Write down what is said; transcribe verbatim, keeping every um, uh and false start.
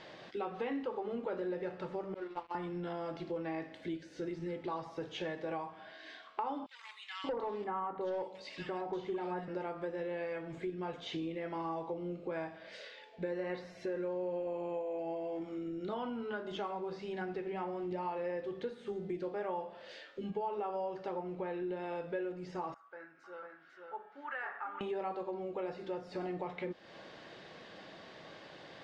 L'avvento comunque delle piattaforme online tipo Netflix, Disney Plus, eccetera, ha un po' rovinato, diciamo così, la voglia di andare a vedere un film al cinema o comunque vederselo non, diciamo così, in anteprima mondiale tutto e subito, però un po' alla volta con quel bello di suspense. Oppure ha migliorato comunque la situazione in qualche modo.